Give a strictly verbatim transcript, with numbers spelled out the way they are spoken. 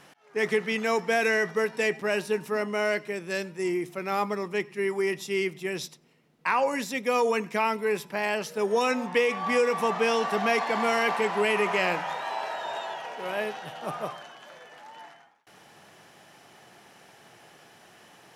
There could be no better birthday present for America than the phenomenal victory we achieved just hours ago when Congress passed the one big, beautiful bill to make America great again. Right?